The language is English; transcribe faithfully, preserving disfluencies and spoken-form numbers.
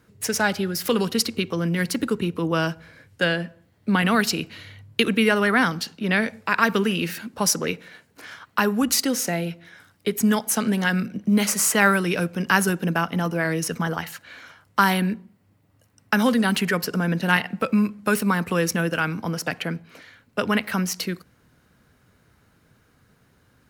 society was full of autistic people and neurotypical people were the minority, it would be the other way around, you know? I, I believe, possibly. I would still say it's not something I'm necessarily open as open about in other areas of my life. I'm I'm holding down two jobs at the moment, and I but m- both of my employers know that I'm on the spectrum. But when it comes to